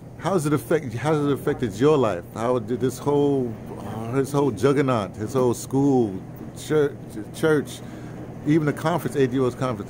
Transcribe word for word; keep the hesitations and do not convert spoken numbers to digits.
How has it affected? How has it affected your life? How did this whole, uh, his whole juggernaut, his whole school, church, church, even the conference, A D O's conference?